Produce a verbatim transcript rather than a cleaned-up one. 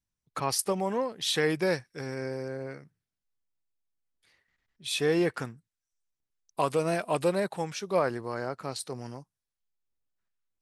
Kastamonu şeyde eee, şeye yakın. Adana'ya Adana'ya komşu galiba ya Kastamonu.